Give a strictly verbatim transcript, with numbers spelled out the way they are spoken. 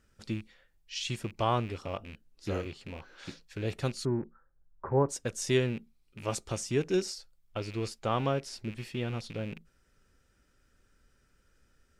auf die schiefe Bahn geraten, sage Ja. ich mal. Vielleicht kannst du kurz erzählen, was passiert ist? Also, du hast damals mit wie vielen Jahren hast du dein